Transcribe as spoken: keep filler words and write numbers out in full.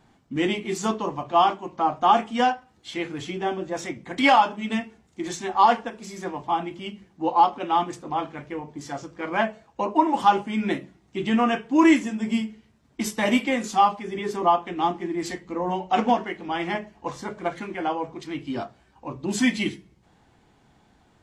मेरी इज्जत और वकार को तार तार किया। शेख रशीद अहमद जैसे घटिया आदमी ने कि जिसने आज तक किसी से वफा नहीं की, वो आपका नाम इस्तेमाल करके वो अपनी सियासत कर रहा है। और उन मुखालफिन ने कि जिन्होंने पूरी जिंदगी इस तहरीके इंसाफ के जरिए से और आपके नाम के जरिए से करोड़ों अरबों रुपए कमाए हैं और सिर्फ करप्शन के अलावा और कुछ नहीं किया। और दूसरी चीज,